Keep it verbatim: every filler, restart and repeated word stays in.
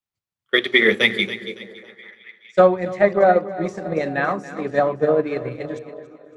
Great to be here. Thank you. Thank you. Thank you. So Integra recently announced the availability of the industry